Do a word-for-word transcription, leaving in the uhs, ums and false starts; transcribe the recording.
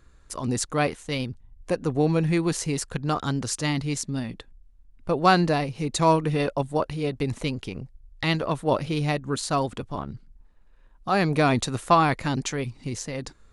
on this great theme that the woman who was his could not understand his mood. But one day he told her of what he had been thinking, and of what he had resolved upon. "I am going to the Fire Country," he said.